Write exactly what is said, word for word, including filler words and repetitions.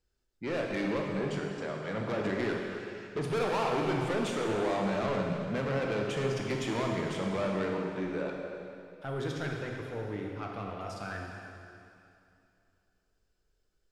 Yeah, dude, welcome to Insurance Town, man. I'm glad you're here. It's been a while. We've been friends for a little while now and never had a chance to get you on here, so I'm glad we're able to do that. I was just trying to think before we hopped on the last time.